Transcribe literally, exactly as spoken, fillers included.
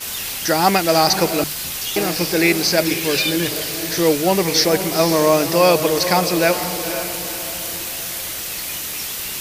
drama in the last couple of minutes. England took the lead in the seventy-first minute through a wonderful strike from Eleanor Ryan Doyle, but it was cancelled out.